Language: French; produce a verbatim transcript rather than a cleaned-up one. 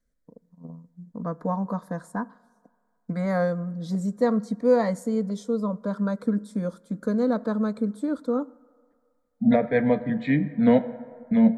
on va pouvoir encore faire ça. Mais euh, j'hésitais un petit peu à essayer des choses en permaculture. Tu connais la permaculture, toi? La permaculture? Non, non.